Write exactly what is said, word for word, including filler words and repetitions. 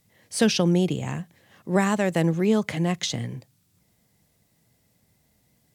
social media, rather than real connection.